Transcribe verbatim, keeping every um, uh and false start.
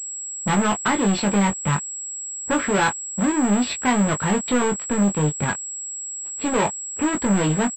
名のある医者であった。祖父は軍医師会の会長を務めていた。父も京都の医学